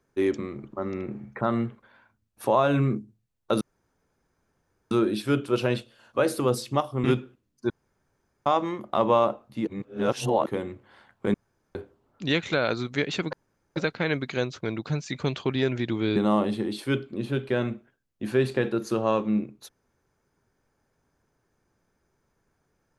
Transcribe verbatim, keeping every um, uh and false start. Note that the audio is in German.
leben. Man kann vor allem, also, also ich würde wahrscheinlich, weißt du, was ich machen würde, haben, aber die ja, schauen können. Wenn, Ja klar, also wir, ich habe gesagt, keine Begrenzungen. Du kannst die kontrollieren, wie du willst. genau, ich, ich würde ich würd gern die Fähigkeit dazu haben,